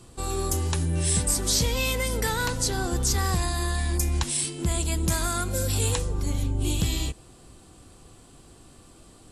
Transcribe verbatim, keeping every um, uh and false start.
숨 쉬는 것조차 내게 너무 힘드니